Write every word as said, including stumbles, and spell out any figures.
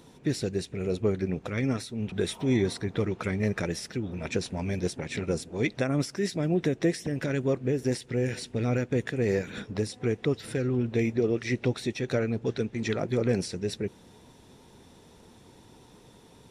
Piesă despre războiul din Ucraina. Sunt destui scritori ucraineni care scriu în acest moment despre acel război, dar am scris mai multe texte în care vorbesc despre spălarea pe creier, despre tot felul de ideologii toxice care ne pot împinge la violență, despre